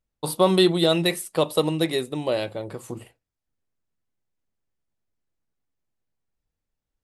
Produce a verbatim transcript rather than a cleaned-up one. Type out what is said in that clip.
Osman Bey bu Yandex kapsamında gezdim bayağı kanka full.